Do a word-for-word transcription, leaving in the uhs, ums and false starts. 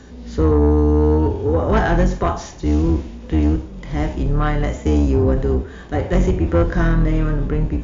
So what other sports do you do you have in mind? Let's say you want to, like let's say people come, then you want to bring people